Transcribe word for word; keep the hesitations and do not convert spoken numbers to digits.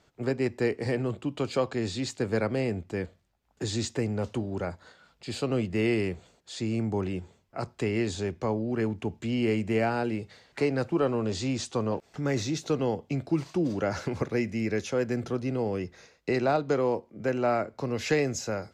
Vedete, eh, non tutto ciò che esiste veramente esiste in natura. Ci sono idee, simboli, attese, paure, utopie, ideali che in natura non esistono, ma esistono in cultura, vorrei dire, cioè dentro di noi. E l'albero della conoscenza